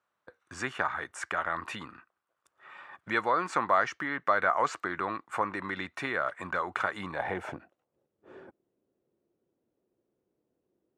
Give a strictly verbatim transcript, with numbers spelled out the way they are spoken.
Sicherheitsgarantien. Wir wollen zum Beispiel bei der Ausbildung von dem Militär in der Ukraine helfen.